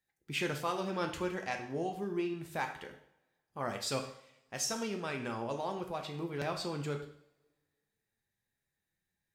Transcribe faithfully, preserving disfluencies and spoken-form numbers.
Be sure to follow him on Twitter at Wolverine Factor. Alright, so as some of you might know, along with watching movies, I also enjoy